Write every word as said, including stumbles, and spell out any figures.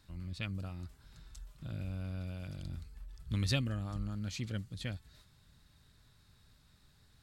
Non mi sembra eh, non mi sembra una, una, una cifra, cioè